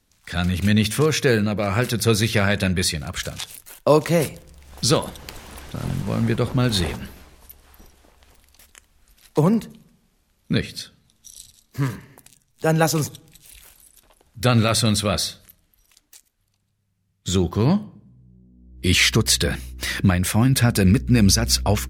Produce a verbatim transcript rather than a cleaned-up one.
Kann ich mir nicht vorstellen, aber halte zur Sicherheit ein bisschen Abstand. Okay. So, dann wollen wir doch mal sehen. Und? Nichts. Hm. Dann lass uns... Dann lass uns was? Suko? Ich stutzte. Mein Freund hatte mitten im Satz auf